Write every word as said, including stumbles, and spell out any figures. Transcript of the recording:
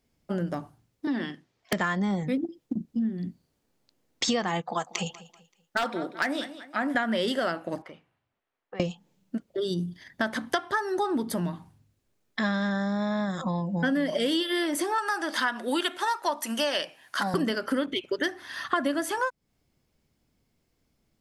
받는다. 음. 근데 나는 왜? 음. B가 나을 것 같아. 나도. 아니, 아니, 나는 A가 나을 것 같아. 왜? A. 나 답답한 건 못 참아. 아, 어, 어. 나는 A를 생각나는 대로 다 하면 오히려 편할 것 같은 게 가끔 어. 내가 그럴 때 있거든? 아, 내가 생각